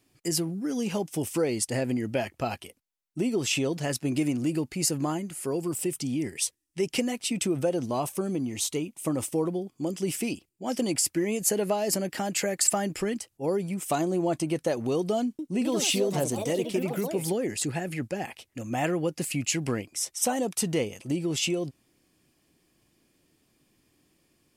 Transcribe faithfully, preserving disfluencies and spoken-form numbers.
is a really helpful phrase to have in your back pocket. Legal Shield has been giving legal peace of mind for over fifty years. They connect you to a vetted law firm in your state for an affordable monthly fee. Want an experienced set of eyes on a contract's fine print? Or you finally want to get that will done? Legal Shield has a dedicated group of lawyers who have your back, no matter what the future brings. Sign up today at Legal Shield.